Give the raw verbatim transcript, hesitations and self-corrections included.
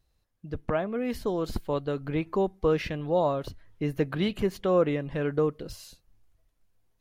The primary source for the Greco-Persian Wars is the Greek historian Herodotus.